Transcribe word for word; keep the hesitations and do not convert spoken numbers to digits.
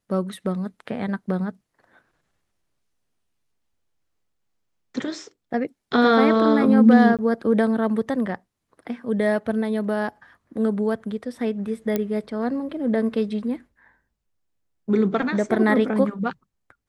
bagus banget, kayak enak banget. Terus Tapi kakaknya pernah eh nyoba mie buat udang rambutan nggak? Eh, udah pernah nyoba ngebuat gitu side dish dari gacoan mungkin udang kejunya? belum pernah Udah sih, aku pernah belum pernah recook? nyoba.